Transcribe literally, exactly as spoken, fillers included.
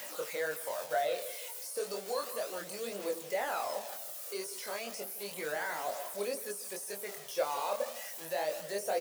prepared for, right? So the work that we're doing with Dell is trying to figure out what is the specific job that this